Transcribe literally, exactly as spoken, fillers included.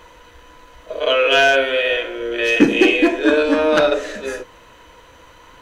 Hola, bienvenidos.